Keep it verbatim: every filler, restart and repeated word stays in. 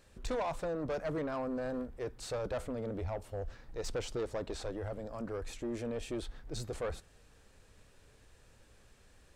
too often, but every now and then it's uh, definitely going to be helpful, especially if, like you said, you're having under extrusion issues. This is the first